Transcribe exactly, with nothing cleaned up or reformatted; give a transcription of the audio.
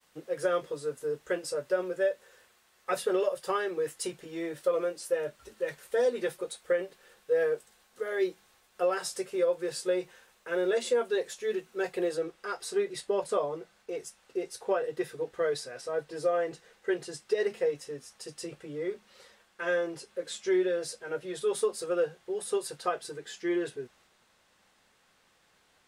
examples of the prints I've done with it. I've spent a lot of time with T P U filaments. They're, they're fairly difficult to print. They're very elasticy, obviously, and unless you have the extruded mechanism absolutely spot on, it's, it's quite a difficult process. I've designed printers dedicated to T P U and extruders, and I've used all sorts of other all sorts of types of extruders with